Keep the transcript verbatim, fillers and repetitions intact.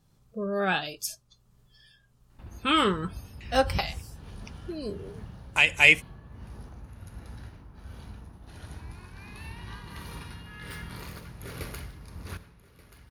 Right. Hmm. Okay. Hmm. I... I...